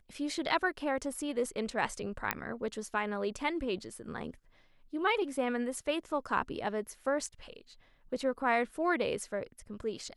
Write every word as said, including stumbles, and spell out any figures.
If you should ever care to see this interesting primer, which was finally ten pages in length, you might examine this faithful copy of its first page, which required four days for its completion.